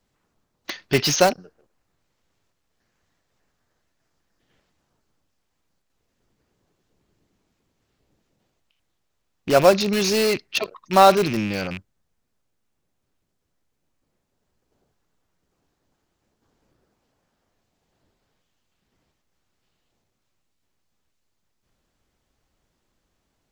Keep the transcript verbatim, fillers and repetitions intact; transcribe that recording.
Peki sen yabancı müziği çok nadir dinliyorum.